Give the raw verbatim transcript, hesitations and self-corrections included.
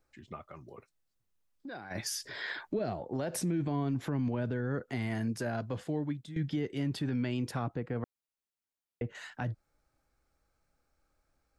Just knock on wood. Nice. Well, let's move on from weather. And uh, before we do get into the main topic of our day, I